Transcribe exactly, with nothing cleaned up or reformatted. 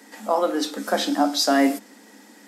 all of this percussion outside